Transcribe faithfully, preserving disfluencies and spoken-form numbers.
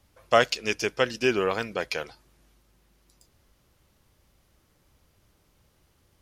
Pâques n'était pas l'idée de la reine Bacchale.